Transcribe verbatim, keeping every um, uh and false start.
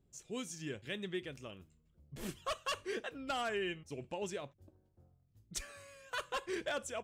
Hol sie dir. Renn den Weg entlang. Nein. So, bau sie ab. Er hat sie ab.